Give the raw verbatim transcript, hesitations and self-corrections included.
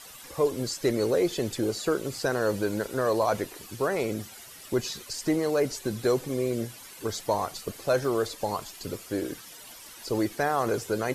potent stimulation to a certain center of the neurologic brain, which stimulates the dopamine response, the pleasure response to the food. So we found as the